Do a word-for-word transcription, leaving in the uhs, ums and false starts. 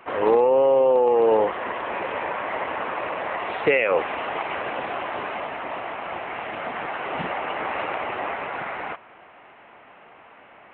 Oh, céu.